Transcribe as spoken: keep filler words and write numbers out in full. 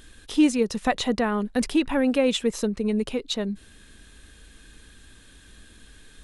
Kezia to fetch her down and keep her engaged with something in the kitchen.